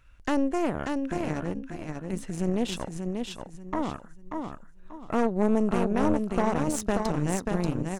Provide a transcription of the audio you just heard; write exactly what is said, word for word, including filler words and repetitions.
And there, and there, and there is his initial, his initial, R, R. Oh, woman, the amount of thought I spent on that ring,